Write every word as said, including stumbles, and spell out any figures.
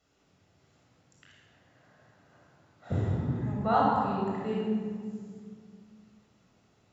рыбалка и гриль